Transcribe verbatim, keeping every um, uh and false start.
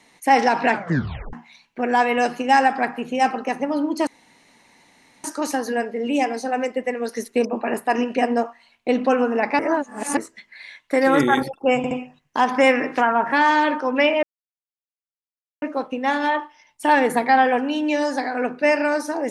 ¿sabes? La práctica, por la velocidad, la practicidad, porque hacemos muchas cosas durante el día, no solamente tenemos que tiempo para estar limpiando el polvo de la casa, ¿sabes? Tenemos sí. que hacer, trabajar, comer, cocinar, ¿sabes? Sacar a los niños, sacar a los perros, ¿sabes?